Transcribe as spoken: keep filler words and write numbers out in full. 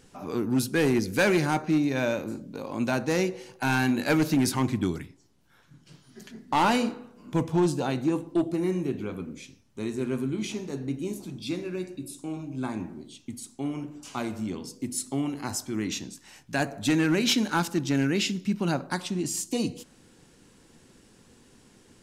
Rouzbeh is very happy uh, on that day, and everything is hunky-dory. I propose the idea of open-ended revolution. There is a revolution that begins to generate its own language, its own ideals, its own aspirations. That generation after generation, people have actually a stake